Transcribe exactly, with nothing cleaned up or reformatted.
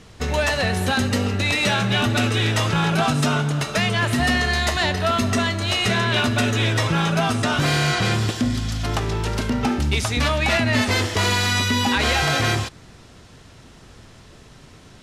Puedes algún día, me han perdido una rosa, ven a hacerme compañía, me han perdido una rosa. Y si no vienes, allá tú.